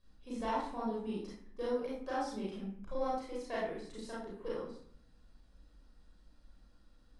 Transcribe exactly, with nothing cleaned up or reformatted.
He's that fond of meat, though it does make him pull out his feathers to suck the quills.